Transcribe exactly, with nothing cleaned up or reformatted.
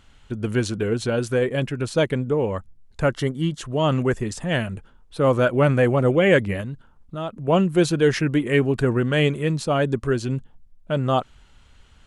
the visitors as they entered a second door, touching each one with his hand, so that when they went away again, not one visitor should be able to remain inside the prison, and not